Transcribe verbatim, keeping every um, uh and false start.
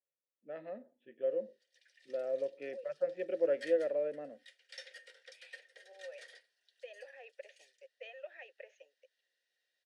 Ajá, sí, claro. La, los que pasan siempre por aquí agarrados de mano. Bueno, tenlos ahí presentes, tenlos ahí presentes.